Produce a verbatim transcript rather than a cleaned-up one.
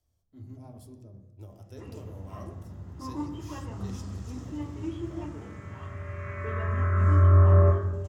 Mm-hmm. Áno, sú tam. No a tento Roland sedí už tiež.